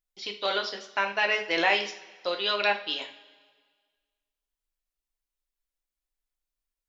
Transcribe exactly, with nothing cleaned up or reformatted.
Citó los estándares de la historiografía.